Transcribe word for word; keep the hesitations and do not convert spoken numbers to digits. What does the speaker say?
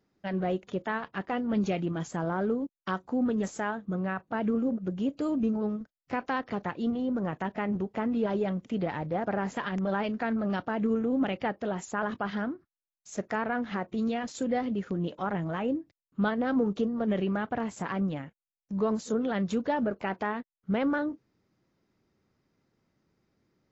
baik kita akan menjadi masa lalu. Aku menyesal mengapa dulu begitu bingung. Kata-kata ini mengatakan bukan dia yang tidak ada perasaan, melainkan mengapa dulu mereka telah salah paham. Sekarang hatinya sudah dihuni orang lain, mana mungkin menerima perasaannya. Gong Sun Lan juga berkata, memang